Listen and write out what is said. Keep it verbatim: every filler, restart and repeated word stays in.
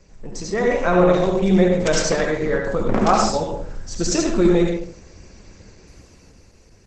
And today I want to help you make the best Stagger Gear equipment possible, specifically make